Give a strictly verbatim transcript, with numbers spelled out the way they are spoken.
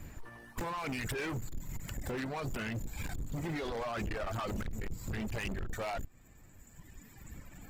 What's going on, YouTube? Tell you one thing, I'll give you a little idea on how to maintain your track.